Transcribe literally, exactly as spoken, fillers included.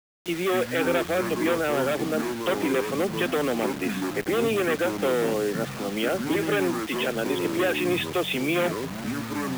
Η δύο έγραφα, το οποίο αναγράφονταν το τηλέφωνο και το όνομα της. Επειδή η γυναίκα στην αστυνομία, ήβρεν τη τσαναλής και πιάσινη στο σημείο